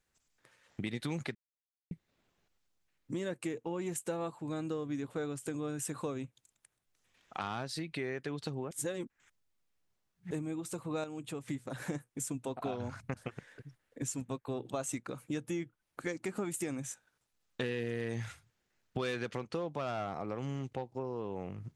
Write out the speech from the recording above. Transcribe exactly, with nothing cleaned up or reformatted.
Bien, ¿y tú? ¿Qué- Mira que hoy estaba jugando videojuegos, tengo ese hobby. Ah, sí, ¿qué te gusta jugar? O sea, eh, me gusta jugar mucho FIFA. Es un poco, Ah, es un poco básico. ¿Y a ti, qué, qué hobbies tienes? eh, pues de pronto para hablar un poco